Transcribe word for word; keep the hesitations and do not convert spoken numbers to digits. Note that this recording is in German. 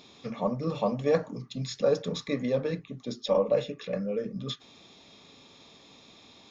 In Handel, Handwerk und Dienstleistungsgewerbe gibt es zahlreiche kleinere Industrien.